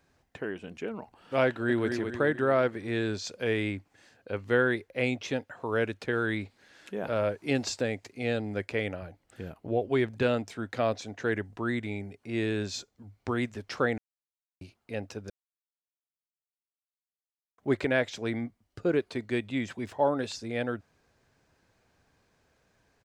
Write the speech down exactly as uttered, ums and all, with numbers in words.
terriers in general. I agree, I agree with you. With Prey Drive is a a very ancient hereditary yeah. uh, instinct in the canine. Yeah. What we have done through concentrated breeding is breed the trainer into the. We can actually put it to good use. We've harnessed the energy